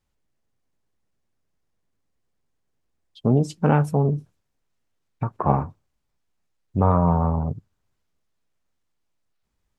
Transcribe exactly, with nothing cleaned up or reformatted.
初日から遊んだか。まあ、